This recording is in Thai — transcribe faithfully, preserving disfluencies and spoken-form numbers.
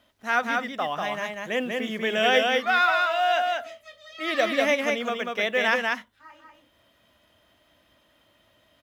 ถ้าพี่ติดต่อให้นะเล่นฟรีไปเลยนี่เดี๋ยวพี่ให้คนนี้มาเป็นเกสด้วยนะ